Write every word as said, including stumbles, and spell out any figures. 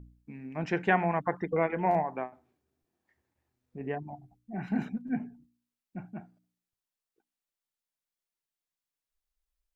Mm, non cerchiamo una particolare moda, vediamo.